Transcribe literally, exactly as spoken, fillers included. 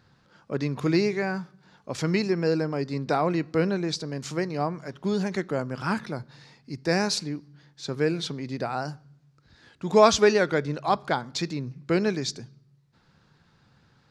og dine kollegaer og familiemedlemmer i din daglige bønneliste med en forventning om, at Gud han kan gøre mirakler i deres liv, såvel som i dit eget. Du kan også vælge at gøre din opgang til din bønneliste.